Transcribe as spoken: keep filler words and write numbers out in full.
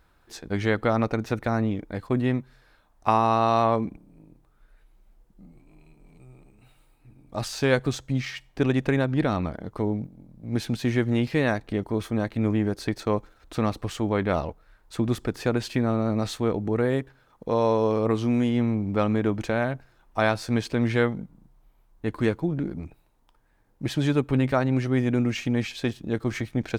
Takže jako já na tady setkání nechodím a asi jako spíš ty lidi tady nabíráme. Jako, myslím si, že v nich je nějaký, jako jsou nějaké nové věci, co, co nás posouvají dál. Jsou to specialisti na, na svoje obory, o, rozumí jim velmi dobře a já si myslím, že jako, jakou, myslím si, že to podnikání může být jednodušší, než se jako všichni